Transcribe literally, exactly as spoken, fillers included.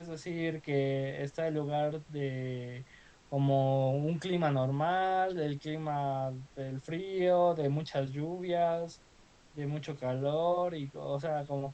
Es decir, que está en lugar de como un clima normal, el clima del frío, de muchas lluvias, de mucho calor, y o sea, como